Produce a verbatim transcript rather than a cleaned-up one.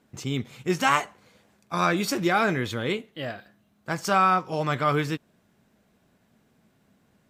team. Is that, uh, you said the Islanders, right? Yeah. That's, uh, oh my God, who's the